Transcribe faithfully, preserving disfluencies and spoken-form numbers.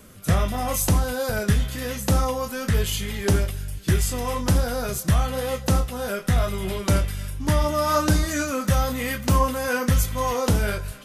Tamasla ikiz Davud beşire Kisormes male tatle kalule Marali ganib none miskore